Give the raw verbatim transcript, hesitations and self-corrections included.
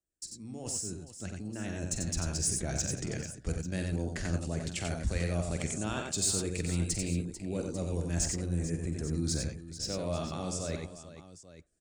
most of, like nine out of ten times it's the guy's idea, but the men will kind of like to try to play it off like it's not, just so they can maintain what level of masculinity they think they're losing. So um, I was like,